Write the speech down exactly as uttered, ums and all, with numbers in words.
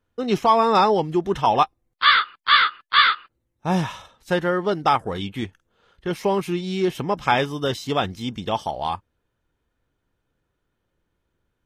那你刷完碗我们就不吵了。哎呀，在这儿问大伙儿一句，这双十一什么牌子的洗碗机比较好啊？